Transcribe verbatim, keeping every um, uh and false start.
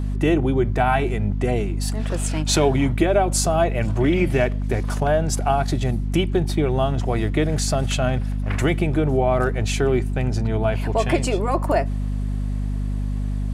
did, we would die in days. Interesting. So you get outside and breathe that, that cleansed oxygen deep into your lungs while you're getting sunshine and drinking good water, and surely things in your life will well, change. Well, could you, real quick,